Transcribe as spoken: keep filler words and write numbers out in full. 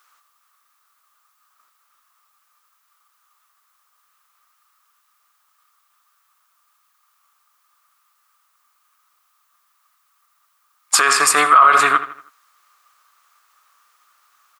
Sí, sí, sí, a ver si...